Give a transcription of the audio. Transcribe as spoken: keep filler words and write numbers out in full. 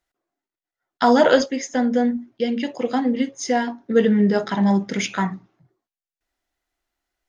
Алар Өзбекстандын yangi курган милиция бөлүмүндө кармалып турушкан.